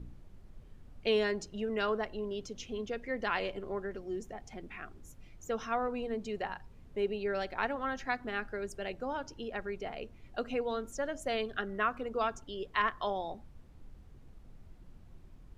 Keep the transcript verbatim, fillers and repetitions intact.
and you know that you need to change up your diet in order to lose that ten pounds. So how are we going to do that? Maybe you're like, I don't want to track macros, but I go out to eat every day. Okay, well, instead of saying I'm not going to go out to eat at all,